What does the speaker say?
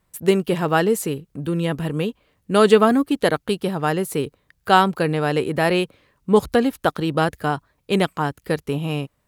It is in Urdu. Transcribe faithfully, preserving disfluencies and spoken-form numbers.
اس دن کے حوالے سے دنیا بھر میں نوجوانوں کی ترقی کے حوالے سے کام کرنے والے ادارے مختلف تقریبات کا انعقاد کرتے ہیں ۔